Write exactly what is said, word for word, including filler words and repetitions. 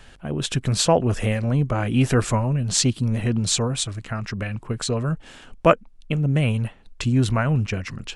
I was to consult with Hanley by etherphone in seeking the hidden source of the contraband quicksilver, but in the main, to use my own judgment.